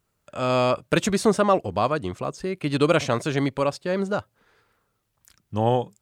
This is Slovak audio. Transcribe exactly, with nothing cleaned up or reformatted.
Uh, prečo by som sa mal obávať inflácie, keď je dobrá šanca, že mi porastie aj mzda? No,